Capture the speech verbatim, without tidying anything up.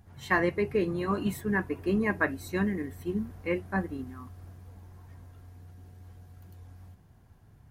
Ya de pequeño hizo una pequeña aparición en el film "El padrino".